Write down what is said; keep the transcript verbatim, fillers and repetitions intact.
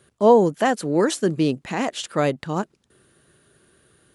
"Oh, that's worse than being patched," cried Tot.